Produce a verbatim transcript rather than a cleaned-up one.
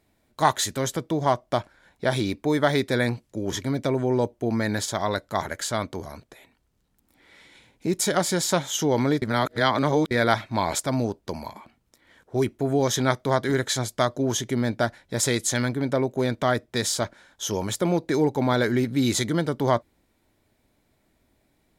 kaksitoistatuhatta ja hiipui vähitellen kuusikymmentäluvun loppuun mennessä alle kahdeksantuhatta. Itse asiassa Suomi oli vielä maasta muuttumaa. Huippuvuosina tuhatyhdeksänsataakuusikymmentä- ja seitsemänkymmentälukujen taitteessa Suomesta muutti ulkomaille yli viisikymmentätuhatta